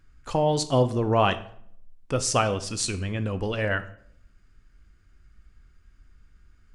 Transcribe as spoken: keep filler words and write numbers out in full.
Calls of the ride, thus Silas assuming a noble air.